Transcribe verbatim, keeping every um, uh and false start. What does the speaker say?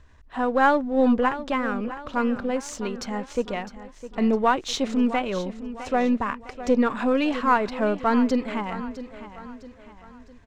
Her well-worn black gown clung closely to her figure, and the white chiffon veil, thrown back, did not wholly hide her abundant hair.